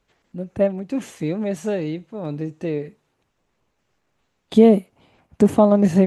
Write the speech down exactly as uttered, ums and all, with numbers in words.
Não tem muito filme isso aí, pô, de ter. Que é? Tô falando isso aí